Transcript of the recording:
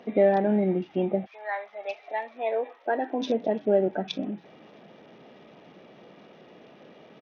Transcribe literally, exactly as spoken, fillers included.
Se quedaron en distintas ciudades del extranjero para completar su educación.